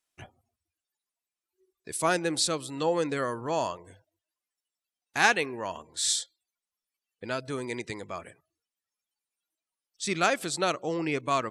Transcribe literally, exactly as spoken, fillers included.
They find themselves knowing they are wrong, adding wrongs, and not doing anything about it. See, life is not only about